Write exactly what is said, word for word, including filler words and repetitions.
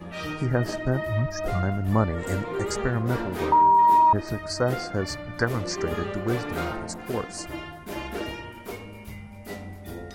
He has spent much time and money in experimental work. His success has demonstrated the wisdom of his course.